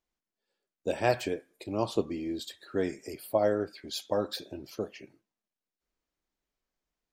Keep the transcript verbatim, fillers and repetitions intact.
The hatchet can also be used to create a fire through sparks and friction.